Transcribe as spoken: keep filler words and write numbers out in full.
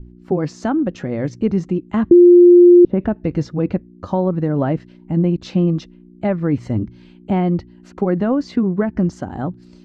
For some betrayers, it is the pick up biggest wake-up call of their life, and they change everything. And for those who reconcile,